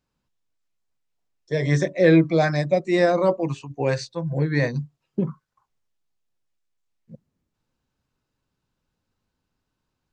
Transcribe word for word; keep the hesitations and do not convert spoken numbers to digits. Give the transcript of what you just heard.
Sí, aquí dice el planeta Tierra, por supuesto. Muy bien.